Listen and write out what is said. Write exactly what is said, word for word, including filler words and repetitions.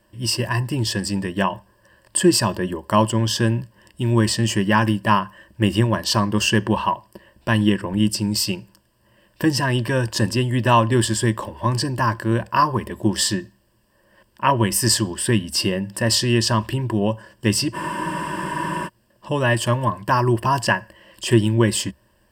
一些安定神经的药。最小的有高中生，因为升学压力大，每天晚上都睡不好，半夜容易惊醒。分享一个诊间遇到六十岁恐慌症大哥阿伟的故事。阿伟四十五岁以前在事业上拼搏，累积，后来转往大陆发展，却因为许